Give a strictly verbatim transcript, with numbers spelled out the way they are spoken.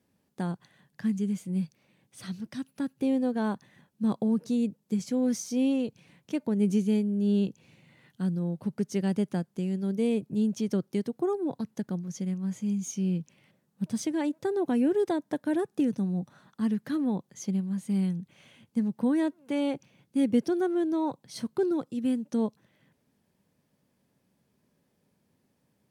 た感じですね。寒かったっていうのが、まあ、大きいでしょうし、結構ね事前にあの告知が出たっていうので認知度っていうところもあったかもしれませんし、私が行ったのが夜だったからっていうのもあるかもしれません。でもこうやって、ね、ベトナムの食のイベント、